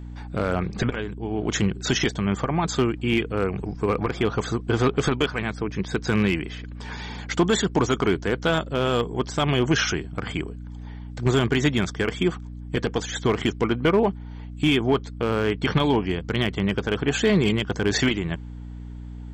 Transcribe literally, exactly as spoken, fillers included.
собирали очень существенную информацию, и в архивах эф эс бэ хранятся очень ценные вещи. Что до сих пор закрыто, это вот самые высшие архивы. Так называемый президентский архив, это по существу архив Политбюро, и вот технология принятия некоторых решений, некоторые сведения,